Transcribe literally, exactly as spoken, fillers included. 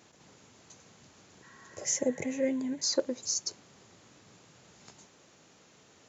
по соображениям совести